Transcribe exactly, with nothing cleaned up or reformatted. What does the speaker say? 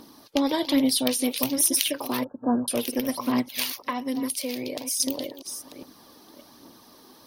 While not dinosaurs, they form a sister clade to dinosaurs within the clade Avimateriaceae.